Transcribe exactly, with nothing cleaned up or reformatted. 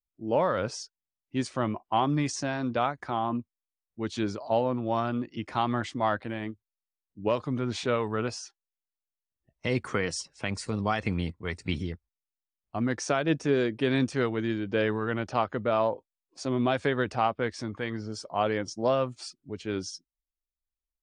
Loris. He's from omnisend dot com, which is all-in-one e-commerce marketing. Welcome to the show, Riddis. Hey, Chris. Thanks for inviting me. Great to be here. I'm excited to get into it with you today. We're going to talk about some of my favorite topics and things this audience loves, which is